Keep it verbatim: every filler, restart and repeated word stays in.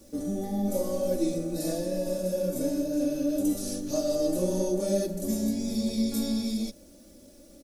Who art in heaven, hallowed be